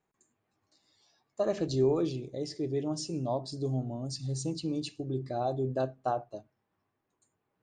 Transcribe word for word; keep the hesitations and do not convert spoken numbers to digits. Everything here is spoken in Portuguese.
A tarefa de hoje é escrever uma sinopse do romance recentemente publicado da Tata.